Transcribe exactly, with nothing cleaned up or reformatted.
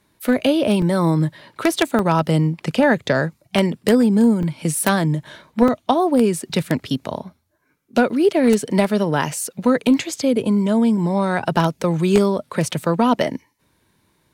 For A A. Milne, Christopher Robin, the character, and Billy Moon, his son, were always different people. But readers, nevertheless, were interested in knowing more about the real Christopher Robin.